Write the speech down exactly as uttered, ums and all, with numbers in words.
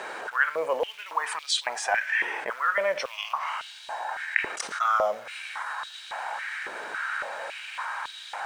We're going to move a little bit away from the swing set, and we're going to draw um,